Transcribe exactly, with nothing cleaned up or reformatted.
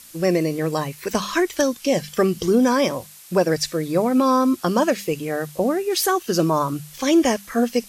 women in your life with a heartfelt gift from Blue Nile. Whether it's for your mom, a mother figure, or yourself as a mom, find that perfect